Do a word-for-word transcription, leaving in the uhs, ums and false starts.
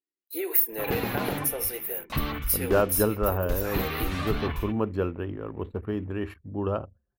जब जल रहा है, जो तो खुरमत जल रही है और वो सफ़ेद रेश बूढ़ा